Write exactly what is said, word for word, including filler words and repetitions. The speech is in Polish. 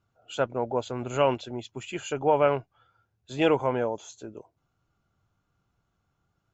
szepnął głosem drżącym i spuściwszy głowę, znieruchomiał od wstydu.